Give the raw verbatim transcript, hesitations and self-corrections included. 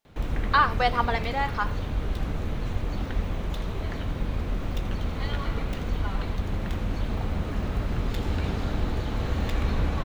อ่ะเวททำอะไรไม่ได้คะ